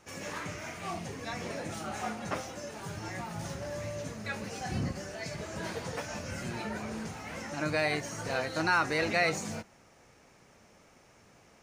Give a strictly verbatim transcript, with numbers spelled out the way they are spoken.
Ano guys, uh, ito na, bail guys.